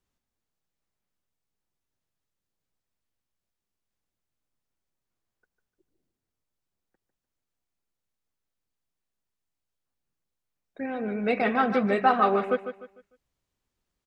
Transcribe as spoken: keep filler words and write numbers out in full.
对啊，没赶上就没办法，我说